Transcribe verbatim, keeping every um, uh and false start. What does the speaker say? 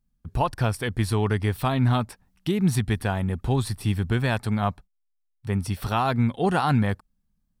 Podcast-Episode gefallen hat, geben Sie bitte eine positive Bewertung ab. Wenn Sie Fragen oder Anmerkungen